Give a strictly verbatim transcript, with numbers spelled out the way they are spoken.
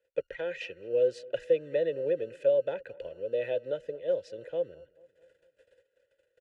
The passion was a thing men and women fell back upon when they had nothing else in common.